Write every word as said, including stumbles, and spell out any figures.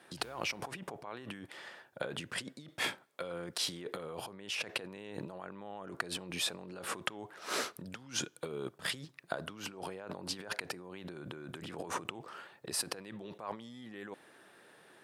J'en profite pour parler du, euh, du prix I P euh, qui euh, remet chaque année, normalement à l'occasion du Salon de la Photo, douze euh, prix à douze lauréats dans diverses catégories de, de, de livres photos. Et cette année, bon, parmi les lauréats,